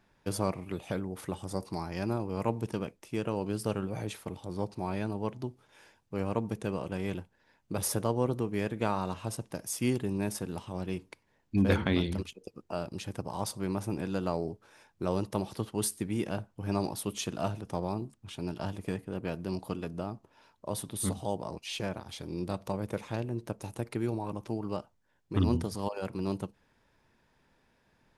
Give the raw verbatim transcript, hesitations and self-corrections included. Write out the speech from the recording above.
بيظهر الحلو في لحظات معينة، ويا رب تبقى كتيرة، وبيظهر الوحش في لحظات معينة برضو، ويا رب تبقى قليلة. بس ده برضو بيرجع على حسب تأثير الناس اللي حواليك. ده فاهم؟ ما انت حقيقي. مش هتبقى مش هتبقى عصبي مثلا إلا لو لو انت محطوط وسط بيئة. وهنا مقصودش الأهل طبعا، عشان الأهل كده كده بيقدموا كل الدعم. أقصد مم. الصحاب أو الشارع، عشان ده بطبيعة الحال انت بتحتك بيهم على طول بقى، من وانت مم. صغير، من وانت